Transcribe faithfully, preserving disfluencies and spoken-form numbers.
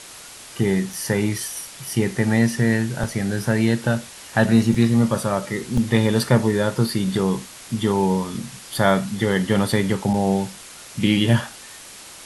que seis, siete meses haciendo esa dieta. Al principio sí me pasaba que dejé los carbohidratos y yo, yo, o sea, yo, yo no sé yo cómo vivía.